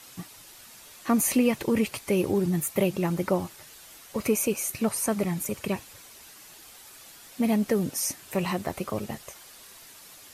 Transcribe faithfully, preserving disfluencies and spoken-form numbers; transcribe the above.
Han slet och ryckte i ormens dreglande gap och till sist lossade den sitt grepp. Med en duns föll Hedda till golvet.